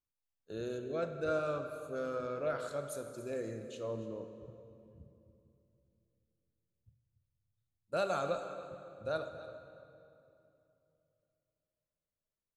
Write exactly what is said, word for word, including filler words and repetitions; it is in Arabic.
الواد ده في رايح خمسة ابتدائي إن شاء الله. دلع بقى، دلع.